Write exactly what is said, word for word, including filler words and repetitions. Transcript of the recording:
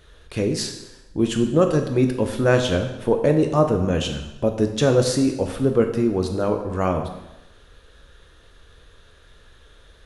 case, which would not admit of leisure for any other measure, but the jealousy of liberty was now roused.